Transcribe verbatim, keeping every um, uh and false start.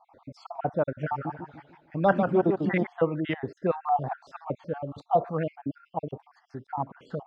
so much out of John. And nothing really changed over the years. Still, I have so much uh, respect for him and all the things he's accomplished. So